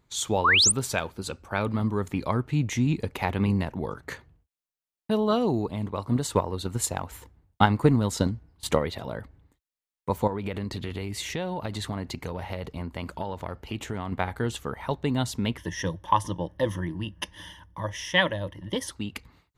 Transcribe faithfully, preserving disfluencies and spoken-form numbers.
Swallows of the South is a proud member of the R P G Academy Network. Hello, and welcome to Swallows of the South. I'm Quinn Wilson, storyteller. Before we get into today's show, I just wanted to go ahead and thank all of our Patreon backers for helping us make the show possible every week. Our shout-out this week